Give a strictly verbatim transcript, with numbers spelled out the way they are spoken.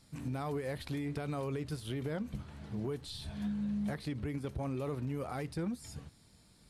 Now we actually done our latest revamp, which actually brings upon a lot of new items.